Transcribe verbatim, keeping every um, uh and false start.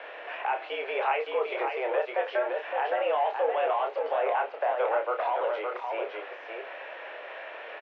at P V High School, as you can see in this picture, and then he also went on to play at Feather River College, you can see.